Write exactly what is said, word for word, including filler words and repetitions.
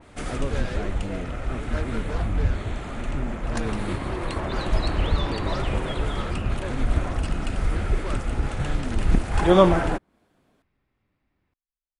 I love this idea. Yo no me